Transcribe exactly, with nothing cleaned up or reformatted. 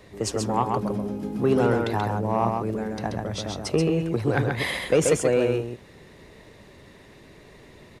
It's remarkable. We learned how to walk, we learned how to brush our teeth, we learned basically